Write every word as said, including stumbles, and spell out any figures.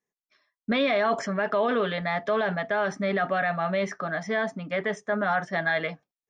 Meie jaoks on väga oluline, et oleme taas nelja parema meeskonna seas ning edestame Arsenali.